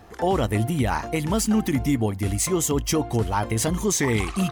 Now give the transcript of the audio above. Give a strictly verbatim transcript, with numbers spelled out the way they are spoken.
Hora del día, el más nutritivo y delicioso chocolate San José y